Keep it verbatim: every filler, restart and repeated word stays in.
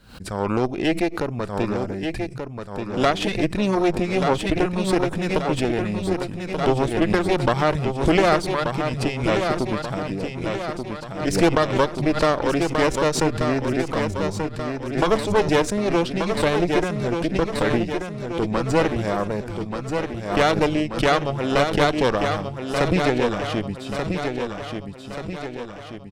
और लोग एक एक कर मरते जा रहे एक एक कर मरते लाशें इतनी हो गई थी कि हॉस्पिटल में उसे रखने तक की जगह नहीं थी, तो हॉस्पिटल के बाहर ही खुले आसमान के नीचे इन लाशों को बिछा दिया। इसके बाद वक्त बीता और इस गैस का असर धीरे धीरे कम हुआ, मगर सुबह जैसे ही रोशनी की पहली किरण धरती पर पड़ी तो मंजर भयावह था। मंजर क्या गली, क्या मोहल्ला, क्या चौराहा, सभी जगह लाशें बिछी, सभी जगह लाशें बिछी, सभी जगह लाशें बिछी।